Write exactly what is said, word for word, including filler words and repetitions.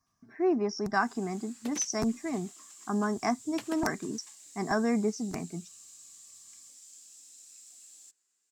Previously documented this same trend among ethnic minorities and other disadvantaged